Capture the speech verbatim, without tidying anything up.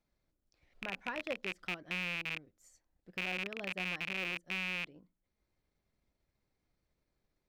My project is called Unmuting Roots because I realized that my hair was unmuting.